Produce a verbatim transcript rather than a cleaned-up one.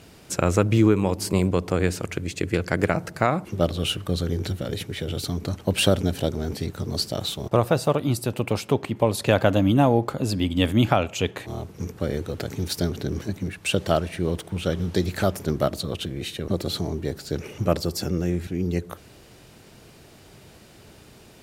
Zabiły mocniej, bo to jest oczywiście wielka gratka. Bardzo szybko zorientowaliśmy się, że są to obszerne fragmenty ikonostasu. Profesor Instytutu Sztuki Polskiej Akademii Nauk Zbigniew Michalczyk. A po jego takim wstępnym jakimś przetarciu, odkurzeniu, delikatnym bardzo oczywiście, no to są obiekty bardzo cenne i nie